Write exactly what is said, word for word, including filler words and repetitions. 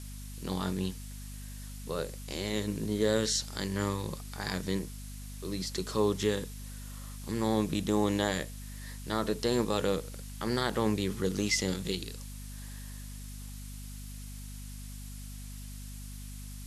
You know what I mean? But, and yes, I know I haven't released the code yet. I'm not going to be doing that. Now, the thing about it, I'm not going to be releasing a video.